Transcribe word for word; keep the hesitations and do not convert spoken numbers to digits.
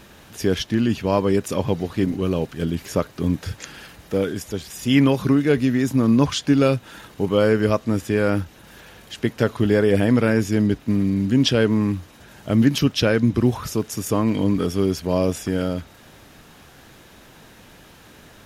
sehr still. Ich war aber jetzt auch eine Woche im Urlaub, ehrlich gesagt. Und da ist der See noch ruhiger gewesen und noch stiller. Wobei wir hatten eine sehr spektakuläre Heimreise mit einem Windscheiben, einem Windschutzscheibenbruch sozusagen. Und also es war sehr